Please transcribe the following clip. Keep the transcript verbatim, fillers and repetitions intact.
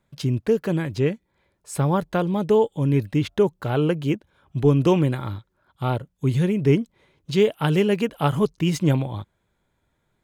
ᱪᱤᱱᱛᱟᱹ ᱠᱟᱱᱟ ᱡᱮ ᱥᱟᱣᱟᱨ ᱛᱟᱞᱢᱟ ᱫᱚ ᱚᱱᱤᱨᱫᱤᱥᱴᱚ ᱠᱟᱞ ᱞᱟᱹᱜᱤᱫ ᱵᱚᱱᱫᱚ ᱢᱮᱱᱟᱜᱼᱟ ᱟᱨ ᱩᱭᱦᱟᱹᱨ ᱮᱫᱟᱹᱧ ᱡᱮ ᱟᱞᱮ ᱞᱟᱹᱜᱤᱫ ᱟᱨᱦᱚᱸ ᱛᱤᱥ ᱧᱟᱢᱚᱜᱼᱟ ᱾